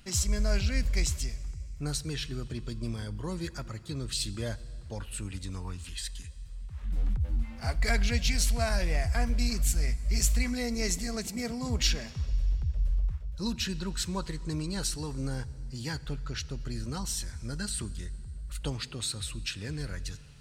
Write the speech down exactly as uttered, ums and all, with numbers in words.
семена жидкости. Насмешливо приподнимая брови, опрокинув в себя порцию ледяного виски. А как же тщеславие, амбиции и стремление сделать мир лучше? Лучший друг смотрит на меня, словно я только что признался на досуге в том, что сосу члены ради